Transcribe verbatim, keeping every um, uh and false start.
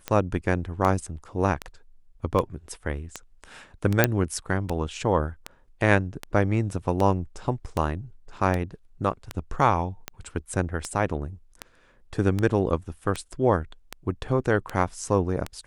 flood began to rise and collect, a boatman's phrase, the men would scramble ashore, and, by means of a long tump line tied, not to the prow, which would send her sidling, to the middle of the first thwart, would tow their craft slowly upstream.